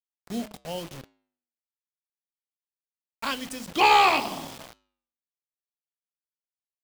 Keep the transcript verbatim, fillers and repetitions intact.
who called you. And it is God